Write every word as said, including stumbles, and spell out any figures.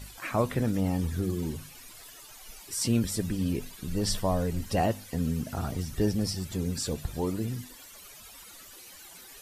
how can a man who seems to be this far in debt and uh, his business is doing so poorly,